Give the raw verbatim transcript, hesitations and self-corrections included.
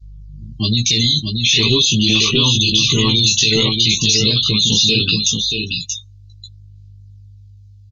En Italie, Ferro subit l'influence de Niccolò di Tellero qu'il considère comme son seul maître.